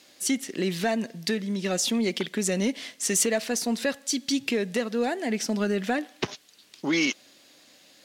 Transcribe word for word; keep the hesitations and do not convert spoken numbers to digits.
Cite les vannes de l'immigration il y a quelques années. C'est, c'est la façon de faire typique d'Erdogan, Alexandre Delval ? Oui.